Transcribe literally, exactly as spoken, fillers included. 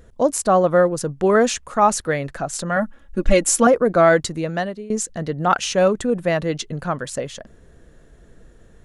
Old Stolliver was a boorish, cross-grained customer who paid slight regard to the amenities and did not show to advantage in conversation.